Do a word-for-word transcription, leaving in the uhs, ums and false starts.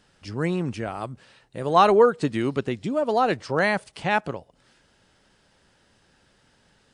dream job. They have a lot of work to do, but they do have a lot of draft capital.